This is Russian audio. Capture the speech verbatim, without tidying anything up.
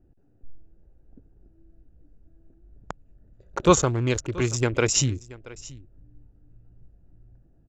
кто самый мерзкий президент россии